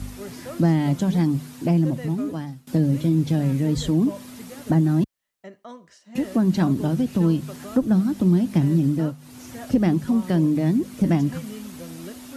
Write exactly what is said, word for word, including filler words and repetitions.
Bà cho rằng đây là một món quà từ trên trời rơi xuống. Bà nói, rất quan trọng đối với tôi, lúc đó tôi mới cảm nhận được. Khi bạn không cần đến thì bạn không